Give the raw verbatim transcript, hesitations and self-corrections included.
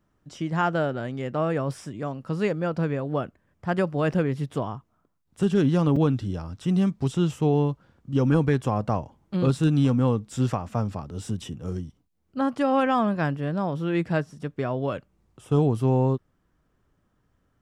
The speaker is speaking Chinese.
其他的人也都有使用，可是也没有特别问，他就不会特别去抓。这就一样的问题啊，今天不是说有没有被抓到，嗯、而是你有没有知法犯法的事情而已。那就会让人感觉，那我是不是一开始就不要问？所以我说，